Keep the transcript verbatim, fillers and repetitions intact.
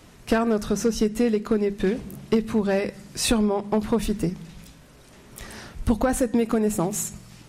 car notre société les connaît peu et pourrait sûrement en profiter. Pourquoi cette méconnaissance ?